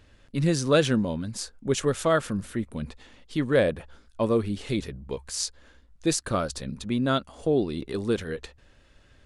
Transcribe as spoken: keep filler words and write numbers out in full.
In his leisure moments, which were far from frequent, he read, although he hated books. This caused him to be not wholly illiterate.